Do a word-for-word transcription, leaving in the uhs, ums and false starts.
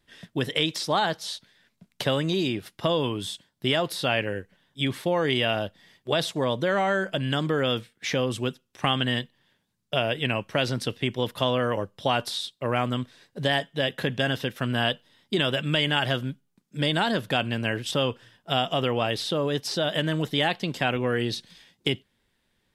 with eight slots, Killing Eve, Pose, The Outsider, Euphoria, Westworld. There are a number of shows with prominent, uh, you know, presence of people of color or plots around them that that could benefit from that. You know, that may not have may not have gotten in there. So uh, otherwise, so it's uh, and then with the acting categories, it